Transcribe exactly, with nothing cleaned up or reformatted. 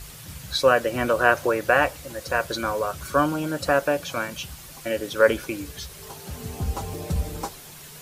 Slide the handle halfway back and the tap is now locked firmly in the Tapex wrench and it is ready for use.